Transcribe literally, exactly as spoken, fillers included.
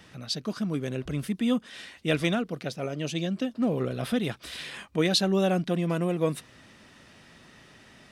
Se coge muy bien el principio y al final, porque hasta el año siguiente no vuelve a la feria. Voy a saludar a Antonio Manuel González.